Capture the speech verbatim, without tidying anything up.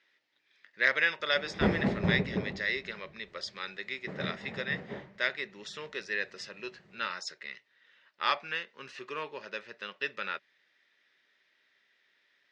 رہبر انقلاب اسلامی نے فرمایا کہ ہمیں چاہیے کہ ہم اپنی پسماندگی کی تلافی کریں تاکہ دوسروں کے زیر تسلط نہ آ سکیں۔ آپ نے ان فکروں کو ہدف تنقید بنا